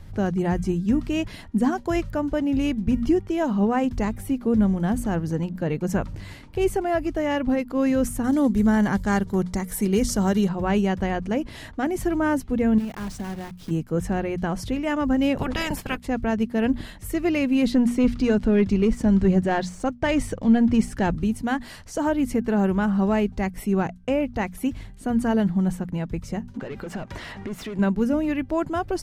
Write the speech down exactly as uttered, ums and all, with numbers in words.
त अधिराज्य युके जहाँको एक कम्पनीले विद्युतीय हवाई ट्याक्सीको नमूना सार्वजनिक गरेको छ। केही समय अघि तयार भएको यो सानो विमान आकारको ट्याक्सीले शहरी हवाई यातायातलाई मानिसहरूमा आज पुर्याउने आशा राखिएको छ र यता अस्ट्रेलियामा भने उड्डयन सुरक्षा प्राधिकरण सिभिल एभिएसन सेफ्टी अथोरिटीले सन् दुई हजार सत्ताइस उन्तिसका बीचमा शहरी क्षेत्रहरूमा हवाई ट्याक्सी वा एयर ट्याक्सी सञ्चालन हुन सक्ने अपेक्षा गरेको छ। विस्तृतमा बुझौं यो रिपोर्टमा।